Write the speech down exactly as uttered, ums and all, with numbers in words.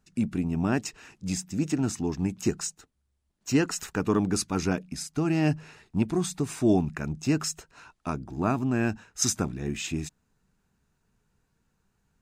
и принимать действительно сложный текст. Текст, в котором госпожа история не просто фон, контекст, а главная составляющая.